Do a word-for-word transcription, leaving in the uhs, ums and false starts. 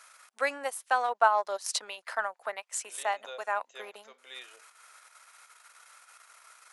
Bring this fellow Baldos to me, Colonel Quinnox, he said, without greeting.